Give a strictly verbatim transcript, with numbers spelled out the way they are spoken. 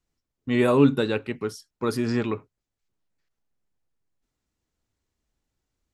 mi vida adulta, ya que, pues, por así decirlo.